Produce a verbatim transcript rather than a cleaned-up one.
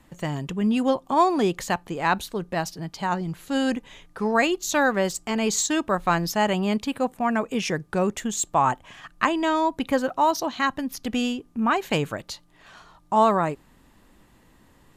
end, when you will only accept the absolute best in Italian food, great service, and a super fun setting, Antico Forno is your go-to spot. I know, because it also happens to be my favorite. All right.